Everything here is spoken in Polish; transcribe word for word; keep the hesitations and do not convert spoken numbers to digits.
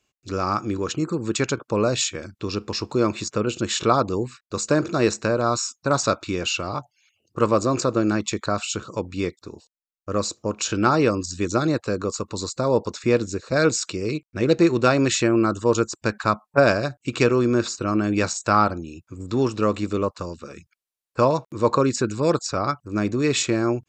Dla miłośników wycieczek po lesie, którzy poszukują historycznych śladów, dostępna jest teraz trasa piesza prowadząca do najciekawszych obiektów. Rozpoczynając zwiedzanie tego, co pozostało po twierdzy helskiej, najlepiej udajmy się na dworzec P K P i kierujmy w stronę Jastarni, wzdłuż drogi wylotowej. To w okolicy dworca znajduje się